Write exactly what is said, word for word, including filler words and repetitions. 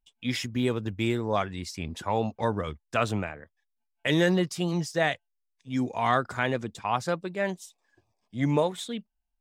you should be able to beat a lot of these teams, home or road, doesn't matter. And then the teams that you are kind of a toss-up against, you mostly